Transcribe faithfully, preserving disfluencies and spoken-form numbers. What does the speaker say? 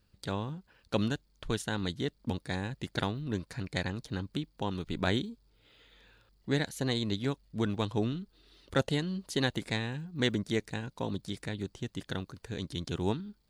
chó cầm nít thôi xa mà giết bóng cá thì cống đừng khăn cài rắn cho năm píp pom một vị bấy với đã sau này để dốc buồn quang húngประเทศ Chinatica ไม่เป็นเจียกาก็มาเจียกาอยู่ที่ติดกรงกึ่งเธออันเจนจะรวม